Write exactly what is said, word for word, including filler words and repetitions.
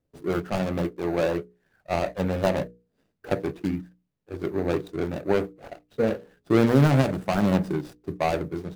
they're trying to make their way, uh, and they haven't cut their teeth as it relates to their net worth, perhaps. Right. So they may not have the finances to buy the business